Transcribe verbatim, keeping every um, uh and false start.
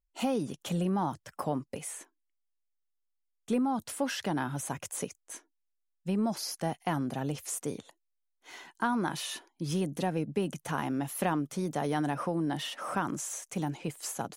Hej klimatkompis! Klimatforskarna har sagt sitt. Vi måste ändra livsstil. Annars giddrar vi big time med framtida generationers chans till en hyfsad